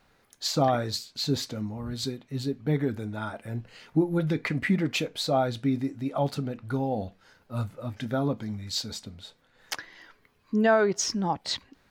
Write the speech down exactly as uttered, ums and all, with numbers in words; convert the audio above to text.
sized system, or is it is it bigger than that? And w- would the computer chip size be the, the ultimate goal of, of developing these systems? No, it's not.